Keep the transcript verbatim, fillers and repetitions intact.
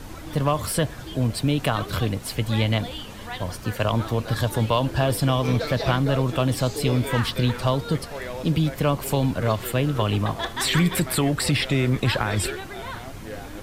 erwachsen und mehr Geld können zu verdienen. Was die Verantwortlichen vom Bahnpersonal und der Pendlerorganisation vom Streit halten, im Beitrag von Raphael Wallimann. Das Schweizer Zugsystem ist eins